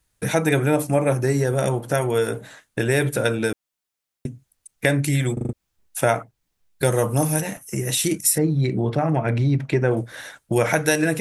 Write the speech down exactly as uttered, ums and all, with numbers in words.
حد جاب لنا في مره هديه بقى وبتاع و- اللي هي بتاع ال- كام كيلو، فجربناها، لا يا شيء سيء وطعمه عجيب كده و... وحد قال لنا